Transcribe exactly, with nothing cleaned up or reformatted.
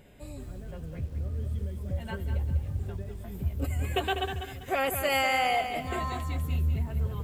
And that's the end. Press it. Adjust your seat. It has a little